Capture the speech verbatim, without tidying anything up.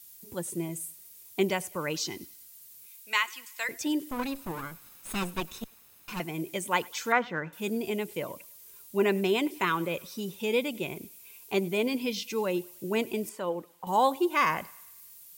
hopelessness, and desperation. Matthew thirteen forty-four says the kingdom of heaven is like treasure hidden in a field. When a man found it, he hid it again, and then in his joy went and sold all he had